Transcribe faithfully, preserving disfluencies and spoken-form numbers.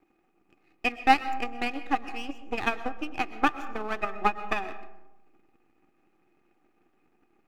In fact, in many countries, they are looking at much lower than one-third.